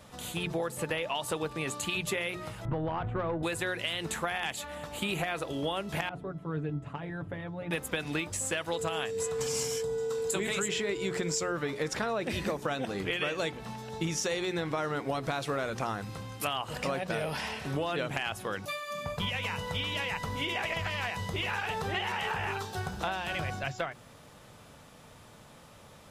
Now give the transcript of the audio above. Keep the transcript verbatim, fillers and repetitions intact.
keyboards today. Also with me is T J, the Latro Wizard, and Trash. He has one password for his entire family that's been leaked several times. So we appreciate you conserving. It's kind of like eco-friendly, right? Is. Like he's saving the environment one password at a time. Oh, I like I that. Do? One yeah. password. Yeah, yeah, yeah, yeah, yeah, yeah, yeah, yeah, yeah, yeah, yeah. Uh, anyways, uh, sorry.